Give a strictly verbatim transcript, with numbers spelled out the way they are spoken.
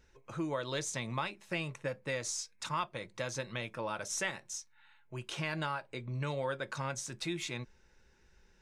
who are listening might think that this topic doesn't make a lot of sense. We cannot ignore the Constitution.